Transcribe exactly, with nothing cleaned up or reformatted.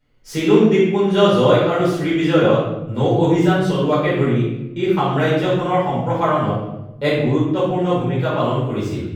চিলোম দ্বীপপুঞ্জ জয় আৰু শ্ৰীবিজয়ত নৌ অভিযান চলোৱাকে ধৰি ই সাম্ৰাজ্যখনৰ সম্প্ৰসাৰণত এক গুৰুত্বপূৰ্ণ ভূমিকা পালন কৰিছিল।